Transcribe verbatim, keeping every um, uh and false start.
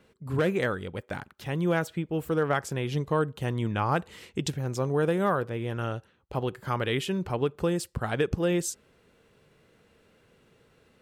gray area with that. Can you ask people for their vaccination card? Can you not? It depends on where they are. Are they in a public accommodation, public place, private place?